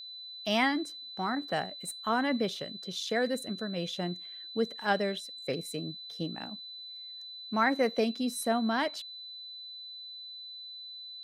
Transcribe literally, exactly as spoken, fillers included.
And Martha is on a mission to share this information with others facing chemo. Martha, thank you so much.